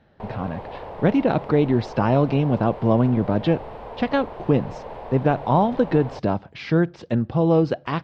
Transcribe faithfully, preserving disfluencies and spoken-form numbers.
Iconic. Ready to upgrade your style game without blowing your budget? Check out Quince. They've got all the good stuff, shirts and polos,